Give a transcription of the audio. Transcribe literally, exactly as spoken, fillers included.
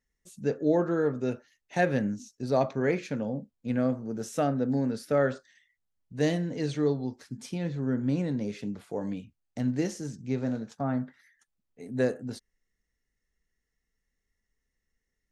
the order of the heavens is operational, you know, with the sun, the moon, the stars, then Israel will continue to remain a nation before me. And this is given at a time that the